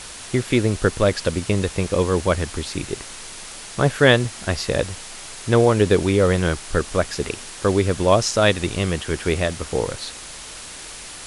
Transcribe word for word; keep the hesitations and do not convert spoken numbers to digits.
Here, feeling perplexed, I began to think over what had preceded. "My friend," I said, "no wonder that we are in a perplexity, for we have lost sight of the image which we had before us.